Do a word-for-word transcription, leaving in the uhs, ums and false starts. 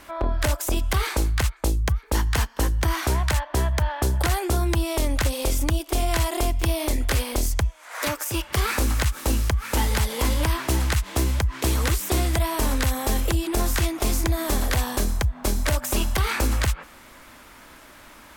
Tóxica, pa, pa, pa, pa. Cuando mientes ni te arrepientes. Tóxica, la, la, la, la. Te gusta el drama y no sientes nada. Tóxica.